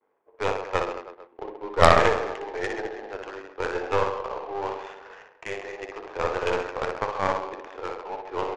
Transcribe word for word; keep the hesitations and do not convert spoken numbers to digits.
und Bulgarien und Rumänien sind natürlich zwei Länder, wo es Gentechnikkonzerne relativ einfach haben, mit Korruption